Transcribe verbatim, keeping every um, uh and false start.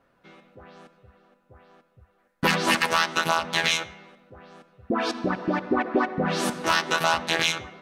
What the fuck, dude?